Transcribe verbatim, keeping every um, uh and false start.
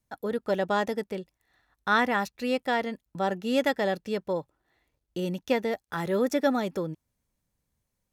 ഒരു കൊലപാതകത്തിൽ ആ രാഷ്ട്രീയക്കാരൻ വർഗീയത കലർത്തിയപ്പോ എനിക്കത് അരോചകമായി തോന്നി.